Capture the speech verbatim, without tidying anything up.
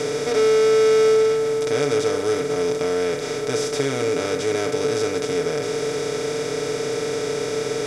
And there's our route. Alright. This tune, uh, June Apple, is in the key of A.